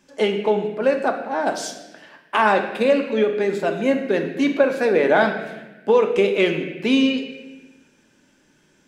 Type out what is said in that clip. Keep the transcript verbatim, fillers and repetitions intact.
en completa paz a aquel cuyo pensamiento en ti persevera, porque en ti